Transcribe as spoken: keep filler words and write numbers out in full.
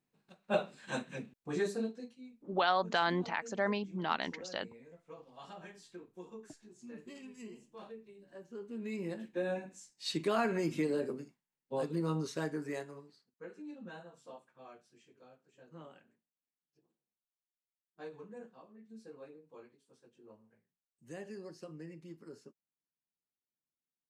मुझे ऐसा लगता है कि Well कुछ done लोगों को taxidermy, not यूं थोड़ा interested. नहीं है from arts to books to नहीं नहीं स्टडी ऐसा तो नहीं है डांस शिकार नहीं खेला कभी I think on the side of the animals but I think you're a man of soft heart so शिकार तो शायद हाँ I wonder how did you survive in politics for such a long time that is what some many people are